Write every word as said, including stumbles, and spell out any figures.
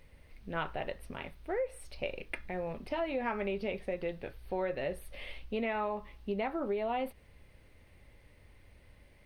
Not that it's my first take. I won't tell you how many takes I did before this. You know, you never realize